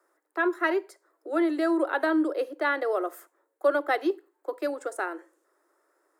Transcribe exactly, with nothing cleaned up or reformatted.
Tamharit woni lewru adandu e hitande wolof kono kadi ko kewu cosaan.